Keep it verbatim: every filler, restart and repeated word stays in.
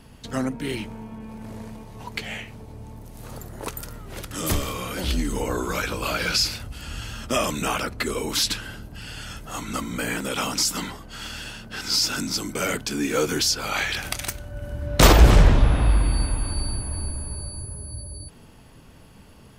It's gonna be okay. Uh, you are right, Elias. I'm not a ghost. I'm the man that hunts them and sends them back to the other side.